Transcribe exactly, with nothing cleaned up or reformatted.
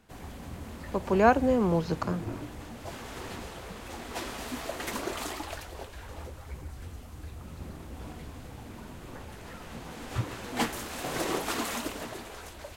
популярная музыка